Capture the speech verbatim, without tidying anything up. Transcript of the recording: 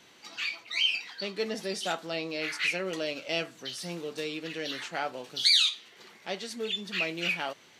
Thank goodness they stopped laying eggs, because they were laying every single day, even during the travel, because I just moved into my new house.